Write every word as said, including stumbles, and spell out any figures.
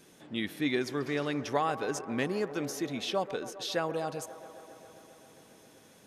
New figures revealing drivers, many of them city shoppers, shelled out a